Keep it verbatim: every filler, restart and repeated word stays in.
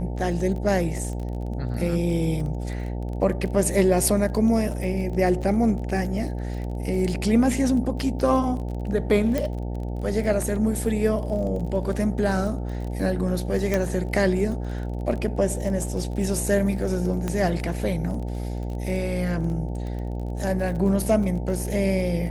capital del país, eh, porque pues en la zona como eh, de alta montaña, eh, el clima sí es un poquito, depende, puede llegar a ser muy frío o un poco templado, en algunos puede llegar a ser cálido, porque pues en estos pisos térmicos es donde se da el café, ¿no? Eh, en algunos también pues eh,